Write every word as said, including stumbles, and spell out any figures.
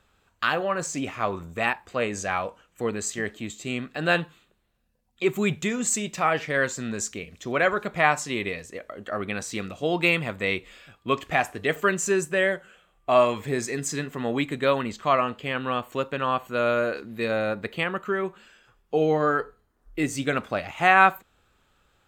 I want to see how that plays out for the Syracuse team. And then if we do see Taj Harrison in this game, to whatever capacity it is, are we going to see him the whole game? Have they looked past the differences there of his incident from a week ago when he's caught on camera flipping off the the, the camera crew? Or is he going to play a half?